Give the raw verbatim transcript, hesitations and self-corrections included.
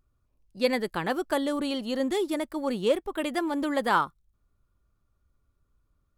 எனது கனவுக் கல்லூரியில் இருந்து எனக்கு ஒரு ஏற்பு கடிதம் வந்துள்ளதா?